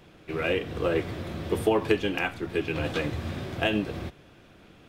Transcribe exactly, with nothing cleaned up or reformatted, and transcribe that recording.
right? Like before pigeon, after pigeon, I think. And